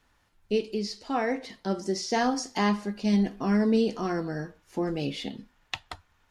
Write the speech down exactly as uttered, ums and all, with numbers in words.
It is part of the South African Army Armour Formation.